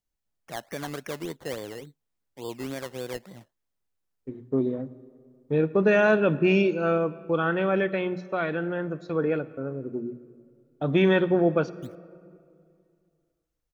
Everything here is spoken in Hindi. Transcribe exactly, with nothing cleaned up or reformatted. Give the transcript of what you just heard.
कैप्टन अमेरिका भी अच्छा है भाई, वो भी मेरा फेवरेट है। बिल्कुल यार। मेरे को तो यार अभी अ, पुराने वाले टाइम्स तो आयरन मैन सबसे बढ़िया लगता था मेरे को भी। अभी मेरे को वो पसंद।